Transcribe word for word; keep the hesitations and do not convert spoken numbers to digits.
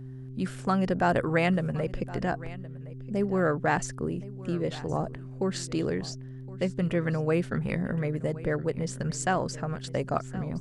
You flung it about at random and they picked it up. They were a rascally, thievish lot, horse stealers. They've been driven away from here, or maybe they'd bear witness themselves how much they got from you.